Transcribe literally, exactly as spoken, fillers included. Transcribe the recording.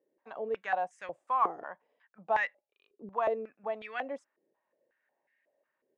can only get us so far. But when when you understand